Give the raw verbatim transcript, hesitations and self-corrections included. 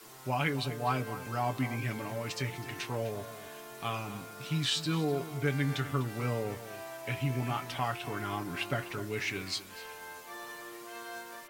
while he was alive of browbeating him and always taking control, um, he's still bending to her will, and he will not talk to her now and respect her wishes.